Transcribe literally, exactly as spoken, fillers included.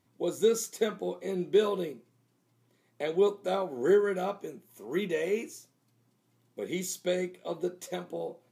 was this temple in building? And wilt thou rear it up in three days? But he spake of the temple